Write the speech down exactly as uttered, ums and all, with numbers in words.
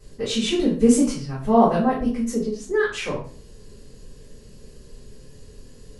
that she should have visited her father might be considered as natural.